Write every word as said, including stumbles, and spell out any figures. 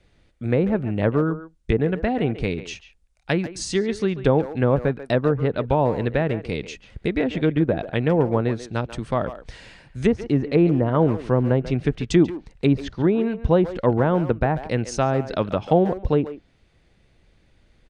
may have never been in a batting cage. I seriously don't know if I've ever hit a ball in a batting cage. Maybe I should go do that. I know where one is not too far. This is a noun from nineteen fifty-two. A screen placed around the back and sides of the home plate